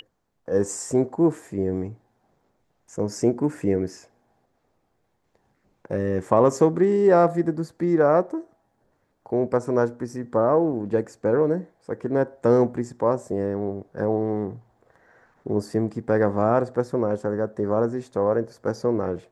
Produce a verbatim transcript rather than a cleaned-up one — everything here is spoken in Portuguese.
É cinco filmes. São cinco filmes. É, fala sobre a vida dos piratas, com o personagem principal, o Jack Sparrow, né? Só que ele não é tão principal assim. É um, é um, um filme que pega vários personagens, tá ligado? Tem várias histórias entre os personagens.